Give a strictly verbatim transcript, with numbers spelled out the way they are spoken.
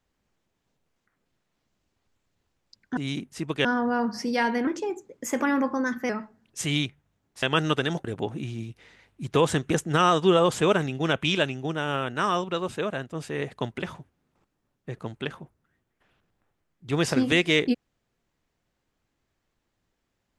Sí, sí, porque Ah, wow, sí, ya de noche se pone un poco más feo. sí, además no tenemos prepo y, y todo se empieza, nada dura doce horas, ninguna pila, ninguna, nada dura doce horas, entonces es complejo, es complejo. Yo me salvé Sí, que, y